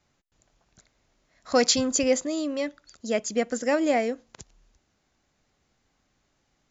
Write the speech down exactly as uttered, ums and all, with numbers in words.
очень интересное имя я тебя поздравляю